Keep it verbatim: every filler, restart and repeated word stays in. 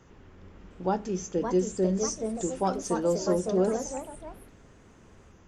What is the distance to Fort Siloso Tours?